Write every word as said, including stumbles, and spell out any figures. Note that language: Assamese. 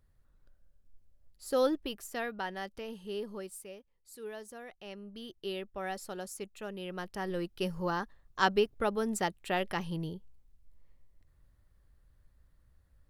ছৌল পিকচাৰ বানাতে হে হৈছে সুৰজৰ এম বি এৰ পৰা চলচ্চিত্ৰ নিৰ্মাতা লৈকে হোৱা আৱেগপ্ৰৱণ যাত্ৰাৰ কাহিনী।